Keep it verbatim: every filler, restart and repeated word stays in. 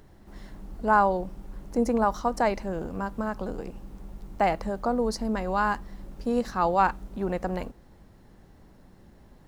เราจริงๆเราเข้าใจเธอมากๆเลยแต่เธอก็รู้ใช่ไหมว่าพี่เขาอะอยู่ในตำแหน่ง